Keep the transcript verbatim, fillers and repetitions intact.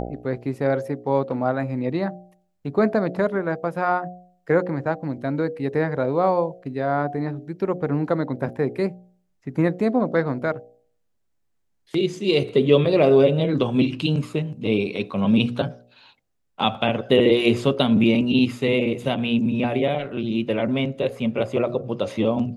y pues quise ver si puedo tomar la ingeniería. Y cuéntame, Charlie, la vez pasada creo que me estabas comentando de que ya te habías graduado, que ya tenías tu título, pero nunca me contaste de qué. Si tienes tiempo, me puedes contar. Sí, sí, este, yo me gradué en el dos mil quince de economista. Aparte de eso, también hice, o sea, mi, mi área literalmente siempre ha sido la computación.